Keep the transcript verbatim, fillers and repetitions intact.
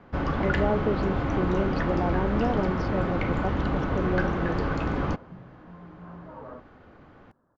Els altres instruments de la banda van ser retocats posteriorment.